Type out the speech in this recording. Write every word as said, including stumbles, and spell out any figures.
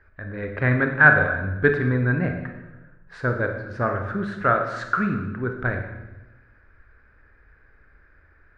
And there came an adder and bit him in the neck, so that Zarathustra screamed with pain.